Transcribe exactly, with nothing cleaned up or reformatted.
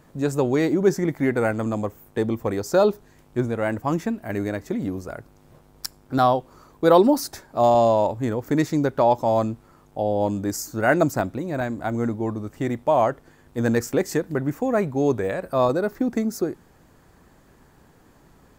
just the way you basically create a random number table for yourself using the rand function, and you can actually use that. Now, we are almost uh, you know finishing the talk on on this random sampling, and I am going to go to the theory part in the next lecture. But before I go there, uh, there are a few things. So